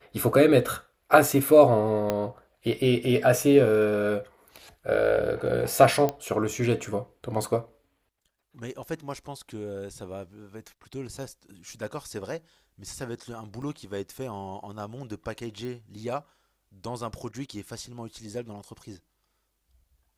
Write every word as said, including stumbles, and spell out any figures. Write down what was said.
Il faut quand même être assez fort en... et, et, et assez euh, euh, euh, sachant sur le sujet, tu vois. T'en penses quoi? Mais en fait, moi je pense que euh, ça va, va être plutôt ça. c'est- Je suis d'accord, c'est vrai, mais ça, ça va être le- un boulot qui va être fait en, en amont de packager l'I A dans un produit qui est facilement utilisable dans l'entreprise.